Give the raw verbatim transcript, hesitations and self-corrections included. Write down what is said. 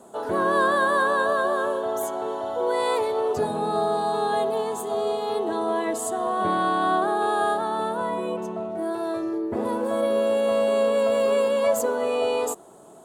comes when dawn is in our sight. The melodies we